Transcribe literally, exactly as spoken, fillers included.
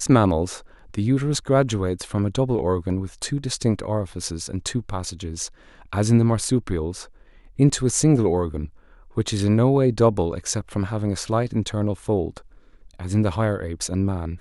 mammals, the uterus graduates from a double organ with two distinct orifices and two passages, as in the marsupials, into a single organ, which is in no way double except from having a slight internal fold, as in the higher apes and man.